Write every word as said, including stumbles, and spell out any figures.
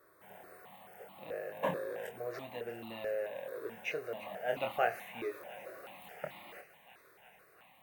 موجودة بالchildren as a five years.